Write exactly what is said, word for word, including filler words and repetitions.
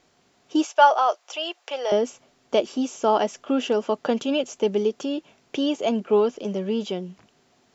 he spelled out three pillars that he saw as crucial for continued stability peace and growth in the region